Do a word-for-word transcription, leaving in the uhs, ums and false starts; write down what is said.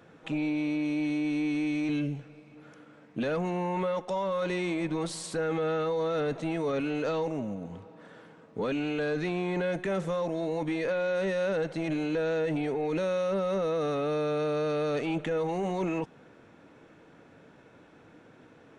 له مقاليد السماوات والأرض والذين كفروا بآيات الله أولئك هم